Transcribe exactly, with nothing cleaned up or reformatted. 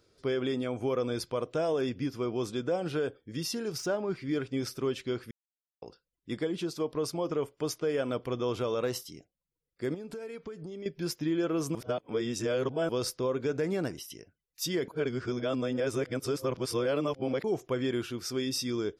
С появлением ворона из портала и битвой возле данжа висели в самых верхних строчках Вилд, и количество просмотров постоянно продолжало расти. Комментарии под ними пестрили разнообразного восторга до ненависти. Те, поверивших в свои силы,